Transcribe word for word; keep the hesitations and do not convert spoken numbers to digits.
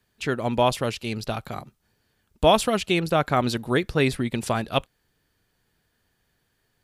on boss rush games dot com. boss rush games dot com is a great place where you can find up